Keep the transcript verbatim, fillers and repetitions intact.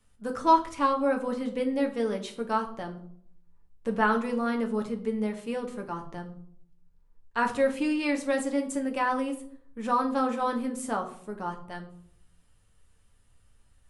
The clock tower of what had been their village forgot them. The boundary line of what had been their field forgot them. After a few years' residence in the galleys, Jean Valjean himself forgot them.